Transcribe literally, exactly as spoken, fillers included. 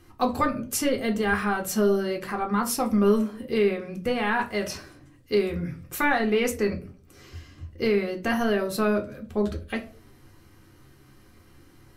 Og grund til, at jeg har taget Karamazov med, øh, det er, at øh, før jeg læste den, øh, der havde jeg jo så brugt rigtig